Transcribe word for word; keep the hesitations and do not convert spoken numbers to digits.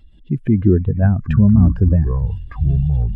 He figured it out to amount to that.